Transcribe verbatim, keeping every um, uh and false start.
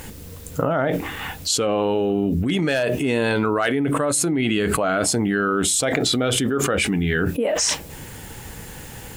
All right. So we met in Writing Across the Media class in your second semester of your freshman year. Yes.